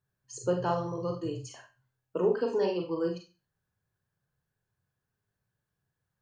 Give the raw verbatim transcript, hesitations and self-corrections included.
– спитала молодиця. Руки в неї були